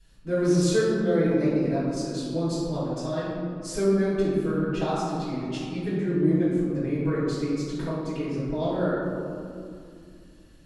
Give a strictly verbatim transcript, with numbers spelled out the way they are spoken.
There was a certain married lady in Ephesus once upon a time, so noted for her chastity that she even drew women from the neighboring states to come to gaze upon her.